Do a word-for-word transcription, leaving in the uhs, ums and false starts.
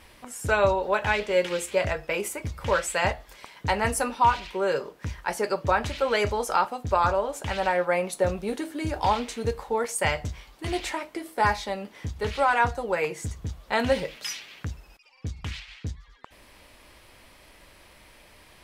So what I did was get a basic corset and then some hot glue. I took a bunch of the labels off of bottles and then I arranged them beautifully onto the corset in an attractive fashion that brought out the waist and the hips.